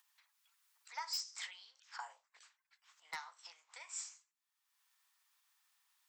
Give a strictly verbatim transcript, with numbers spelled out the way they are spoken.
plus three five. Now in this